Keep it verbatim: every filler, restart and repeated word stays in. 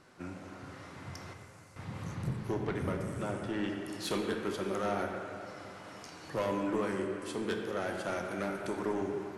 ผู้ปฏิบัติหน้าที่สมเด็จพระสังฆราชพร้อมด้วยสมเด็จพระราชาคณะทุกรูป